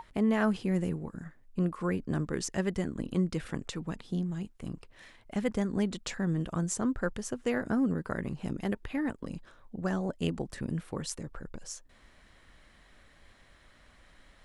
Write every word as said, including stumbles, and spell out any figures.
And now here they were, in great numbers, evidently indifferent to what he might think, evidently determined on some purpose of their own regarding him, and apparently well able to enforce their purpose.